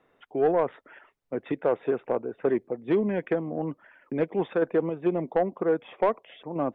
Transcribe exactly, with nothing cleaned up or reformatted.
skolās vai citās iestādēs arī par dzīvniekiem un neklusēt, ja mēs zinām konkrētus faktus, runāt